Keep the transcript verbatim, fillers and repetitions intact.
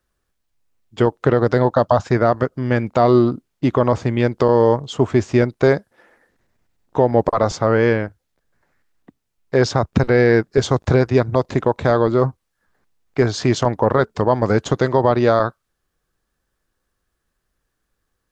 Yo creo que tengo capacidad me- mental y conocimiento suficiente como para saber esas tres, esos tres diagnósticos que hago yo, que sí son correctos. Vamos, de hecho tengo varias,